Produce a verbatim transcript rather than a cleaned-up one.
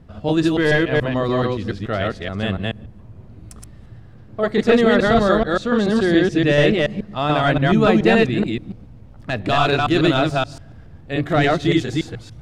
Holy Spirit, and from our Lord Jesus Christ. Amen. We're continuing our sermon series today on our new identity that God has given us in Christ Jesus.